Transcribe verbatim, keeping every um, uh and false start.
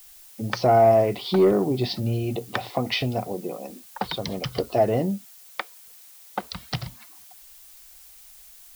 Inside here, we just need the function that we're doing. So I'm going to put that in.